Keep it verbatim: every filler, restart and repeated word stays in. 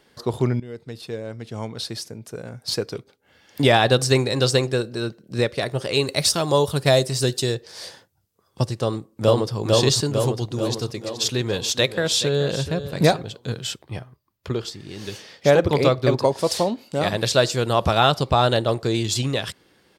Groene nerd met je, met je Home Assistant uh, setup. Ja, dat is denk, en dat is denk ik, daar heb je eigenlijk nog één extra mogelijkheid, is dat je, wat ik dan wel met Home Assistant bijvoorbeeld doe, is dat ik slimme stekkers uh, heb. Ja. Slimme, uh, ja, plugs die in de ja, stopcontact doet. Daar heb ik ook wat van. Ja. Ja, en daar sluit je een apparaat op aan en dan kun je zien eigenlijk